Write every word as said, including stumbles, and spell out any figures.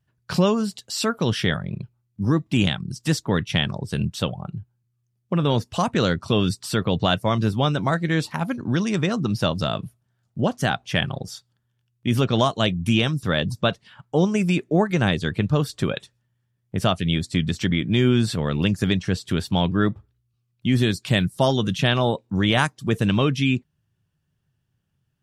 closed circle sharing, group D Ms, Discord channels, and so on. One of the most popular closed circle platforms is one that marketers haven't really availed themselves of: WhatsApp channels. These look a lot like D M threads, but only the organizer can post to it. It's often used to distribute news or links of interest to a small group. Users can follow the channel, react with an emoji,